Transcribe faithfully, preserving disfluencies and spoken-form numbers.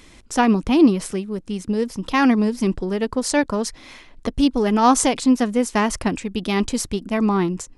Simultaneously with these moves and counter-moves in political circles, the people in all sections of this vast country began to speak their minds.